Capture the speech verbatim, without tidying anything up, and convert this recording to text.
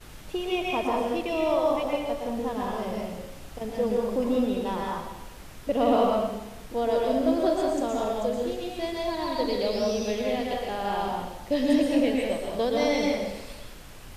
팀에 가장 필요할 것 같은 사람은 약간 좀 군인이나 그런 뭐라 운동선수처럼 좀 힘이 센 사람들을 영입을 해야겠다 그런 생각을 했어. 너는